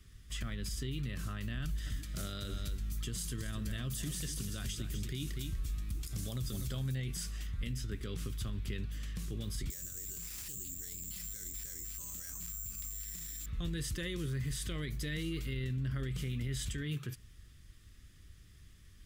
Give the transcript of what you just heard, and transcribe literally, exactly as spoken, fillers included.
China Sea near Hainan. Uh, just around now, two systems actually compete, and one of them dominates into the Gulf of Tonkin, but once again, Scilly range very, very far out. On this day was a historic day in hurricane history.